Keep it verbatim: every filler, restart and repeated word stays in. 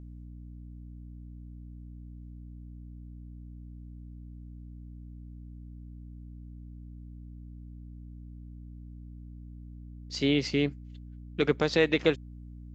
Sí, sí. Lo que pasa es de que al